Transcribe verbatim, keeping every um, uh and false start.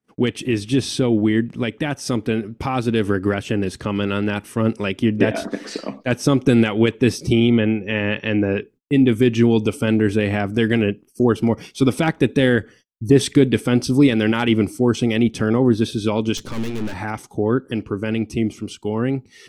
which is just so weird. Like that's something positive regression is coming on that front. Like you, that's, yeah, I think so. That's something that with this team and, and, and the individual defenders they have, they're going to force more. So the fact that they're this good defensively and they're not even forcing any turnovers, this is all just coming in the half court and preventing teams from scoring.